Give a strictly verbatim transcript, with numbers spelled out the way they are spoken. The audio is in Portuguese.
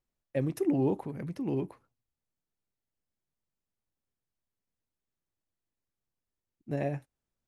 É muito louco, é muito louco, né?